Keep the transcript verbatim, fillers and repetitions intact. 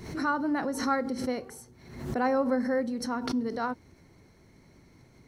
A problem that was hard to fix, but I overheard you talking to the doctor.